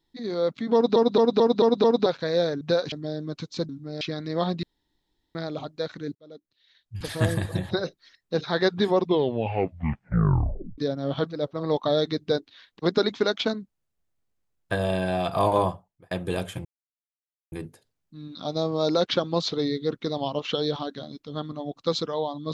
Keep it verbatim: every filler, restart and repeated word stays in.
في في برضه برضه برضه برضه برضه برضه خيال ده ما, ما تتصدق مش يعني واحد يسمعها لحد آخر البلد. أنت فاهم؟ الحاجات دي برضه محب. يعني أنا بحب الأفلام الواقعية جدا. طب أنت ليك في الأكشن؟ اه، آه، بحب الاكشن جدا. مم، أنا الأكشن مصري غير كده ما أعرفش أي حاجة يعني. أنت فاهم؟ أنا مقتصر أوي على